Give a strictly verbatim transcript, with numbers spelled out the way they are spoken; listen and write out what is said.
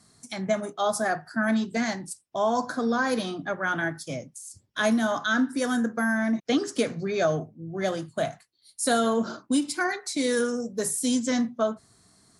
And then we also have current events all colliding around our kids. I know I'm feeling the burn. Things get real really quick. So we've turned to the seasoned folks